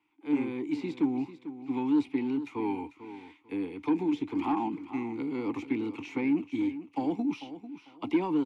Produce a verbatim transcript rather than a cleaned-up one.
øh, i sidste uge. Du var ude og spille på øh, Pumpehuset i København, øh, og du spillede på Train i Aarhus. Og det har været